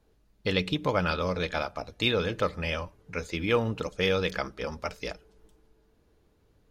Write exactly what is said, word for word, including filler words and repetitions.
El equipo ganador de cada partido del torneo recibió un trofeo de campeón parcial.